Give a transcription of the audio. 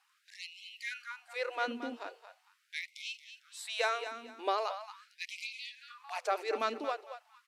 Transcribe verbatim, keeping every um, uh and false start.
Firman Tuhan siang malam, baca firman Tuhan.